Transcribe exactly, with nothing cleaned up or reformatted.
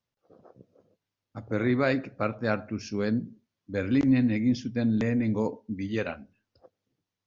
Aperribaik parte hartu zuen Berlinen egin zuten lehenengo bileran.